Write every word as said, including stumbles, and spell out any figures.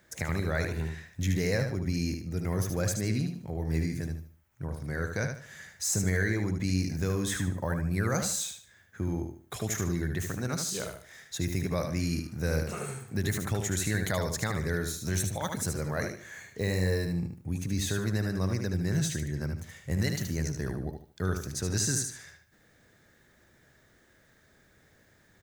county, right? Mm-hmm. Judea would be the northwest maybe, or maybe even North America. Samaria would be those who are near us, who culturally are different than us. Yeah. So you think about the the the different cultures here in Cowlitz County. There's there's some pockets of them, right? And we could be serving them and loving them and ministering to them, and then to the ends of their earth. And so this is